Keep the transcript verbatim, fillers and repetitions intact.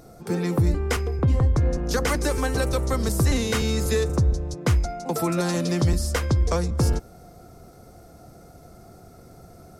Anyway, just protect my like a premises, yeah. I'm full of enemies, ice.